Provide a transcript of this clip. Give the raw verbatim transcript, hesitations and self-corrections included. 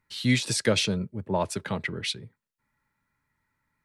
Huge discussion with lots of controversy.